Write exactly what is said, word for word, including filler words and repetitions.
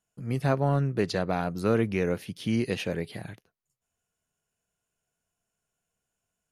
میتوان به جبه ابزار گرافیکی اشاره کرد.